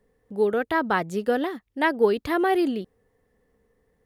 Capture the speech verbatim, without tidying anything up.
ଗୋଡ଼ଟା ବାଜିଗଲା ନା ଗୋଇଠା ମାରିଲି?